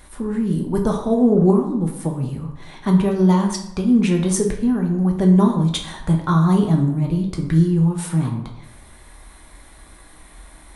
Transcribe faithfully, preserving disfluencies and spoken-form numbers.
free with the whole world before you, and your last danger disappearing with the knowledge that I am ready to be your friend.